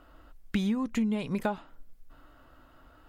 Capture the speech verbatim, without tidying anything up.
biodynamiker,